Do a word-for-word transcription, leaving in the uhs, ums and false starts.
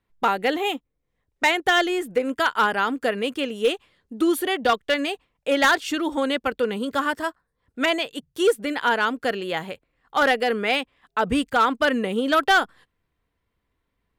پاگل ہیں؟ پینتالیس دن کا آرام کرنے کے لیے دوسرے ڈاکٹر نے علاج شروع ہونے پر تو نہیں کہا تھا۔ میں نے اکیس دن آرام کر لیا ہے اور اگر میں ابھی کام پر نہیں لوٹا